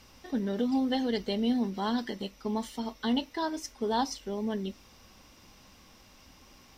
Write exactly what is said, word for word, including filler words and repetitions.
އެއަށް ނުރުހުންވެހުރެ ދެމީހުން ވާހަކަ ދެއްކުމަށްފަހު އަނެއްކާވެސް ކުލާސްރޫމުން ނިވި